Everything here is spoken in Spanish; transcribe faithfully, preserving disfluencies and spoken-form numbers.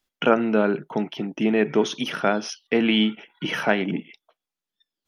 Randall, con quien tiene dos hijas, Ellie y Hailey.